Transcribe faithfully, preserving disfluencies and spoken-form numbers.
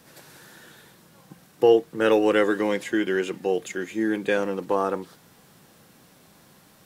bolt, metal, whatever going through. There is a bolt through here and down in the bottom.